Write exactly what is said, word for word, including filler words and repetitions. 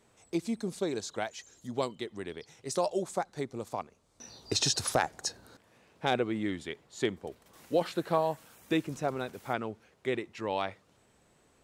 If you can feel a scratch, you won't get rid of it. It's like all fat people are funny. It's just a fact. How do we use it? Simple. Wash the car, decontaminate the panel, get it dry.